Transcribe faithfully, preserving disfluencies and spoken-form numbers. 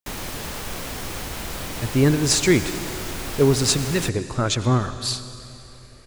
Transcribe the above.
At the end of the street, there was a significant clash of arms.